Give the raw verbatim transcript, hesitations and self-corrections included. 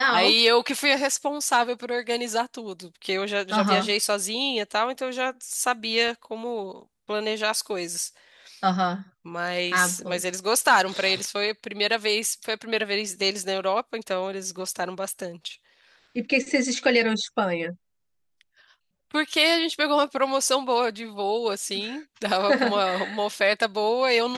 Legal. Aí eu que fui a responsável por organizar tudo, porque eu já, já Aham, viajei sozinha e tal, então eu já sabia como planejar as coisas. aham. Ah, Mas, mas bom. eles gostaram, para eles foi a primeira vez, foi a primeira vez deles na Europa, então eles gostaram bastante. E por que vocês escolheram Espanha? Porque a gente pegou uma promoção boa de voo, assim, tava com uma, uma oferta boa. Eu